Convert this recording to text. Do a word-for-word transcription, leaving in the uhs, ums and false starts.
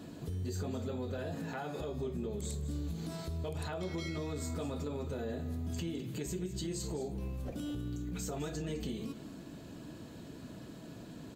जिसका मतलब होता है हैव अ गुड नोज। अब हैव अ गुड नोज का मतलब होता है कि किसी भी चीज़ को समझने की